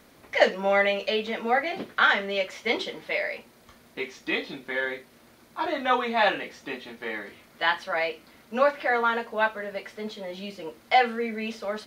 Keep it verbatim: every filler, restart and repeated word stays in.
Good morning, Agent Morgan. I'm the Extension Fairy. Extension Fairy? I didn't know we had an Extension Fairy. That's right. North Carolina Cooperative Extension is using every resource